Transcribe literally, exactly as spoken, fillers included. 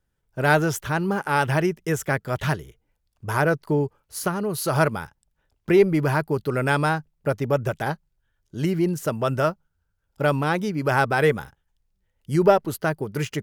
राजस्थानमा आधारित यसका कथाले भारतको सानो सहरमा प्रेम विवाहको तुलनामा प्रतिबद्धता, लिभ इन सम्बन्ध र मागी विवाहबारेमा युवा पुस्ताको दृष्टिकोण